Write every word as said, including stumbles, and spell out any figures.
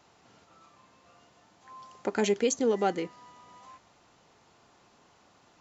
покажи песни лободы